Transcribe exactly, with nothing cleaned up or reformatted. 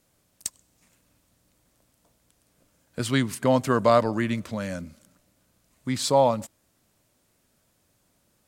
As we've gone through our Bible reading plan, we saw in